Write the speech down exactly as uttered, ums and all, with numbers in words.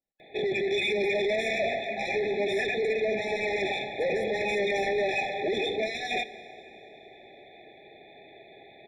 ബഹുമാന്യനായ